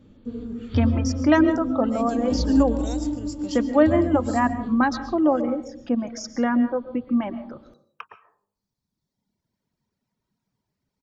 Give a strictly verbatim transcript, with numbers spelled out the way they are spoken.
que mezclando colores luz se pueden lograr más colores que mezclando pigmentos.